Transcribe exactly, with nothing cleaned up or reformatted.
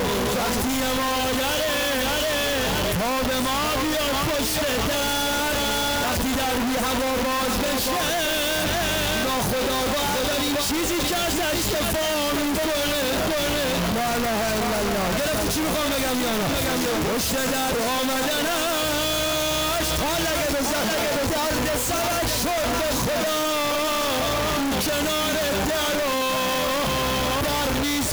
شخصی ما تا به ما بیاد پشت در وقتی در بی هوا باز بشه ناخودآگاه اولین چیزی که ازش دفاع میکنه لا اله الا الله. گرفتی چی میخوام بگم یانا؟ پشت در آمدنش حال اگه بزن درد سرش شد به خدا کنار در و در نیست